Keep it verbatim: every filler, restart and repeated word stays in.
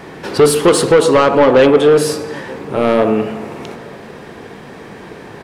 So this supports a lot more languages. Um,